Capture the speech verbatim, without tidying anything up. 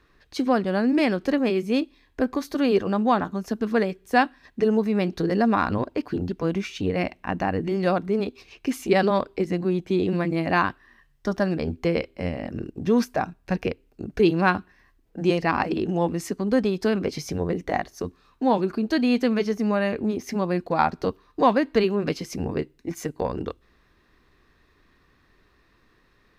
Ci vogliono almeno tre mesi per costruire una buona consapevolezza del movimento della mano e quindi poi riuscire a dare degli ordini che siano eseguiti in maniera totalmente eh, giusta, perché prima dirai muove il secondo dito e invece si muove il terzo, muove il quinto dito e invece si muove, si muove il quarto, muove il primo e invece si muove il secondo.